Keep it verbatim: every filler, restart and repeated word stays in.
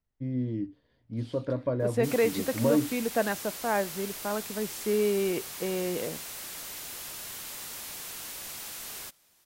e isso atrapalhava Você um acredita pouco. que meu Mas filho está nessa fase? Ele fala que vai ser é,